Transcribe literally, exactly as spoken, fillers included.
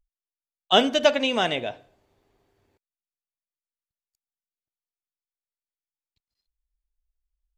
अंत तक नहीं मानेगा।